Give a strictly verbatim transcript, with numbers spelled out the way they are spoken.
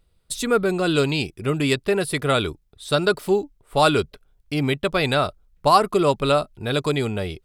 పశ్చిమ బెంగాల్లోని రెండు ఎత్తైన శిఖరాలు సందక్ఫు, ఫాలుత్ ఈ మిట్టపైన పార్క్ లోపల నెలకొని ఉన్నాయి.